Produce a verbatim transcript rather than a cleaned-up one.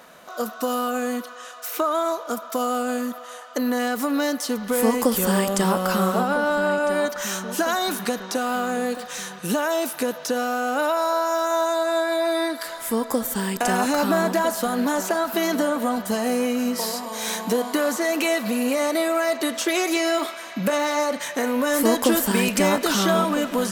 Apart, fall apart. I never meant to break Vocalfight dot com. your heart. Life got dark, life got dark. Vocalfight dot com. I had my doubts, found myself in the wrong place. That doesn't give me any right to treat you bad. And when the truth began to show, it was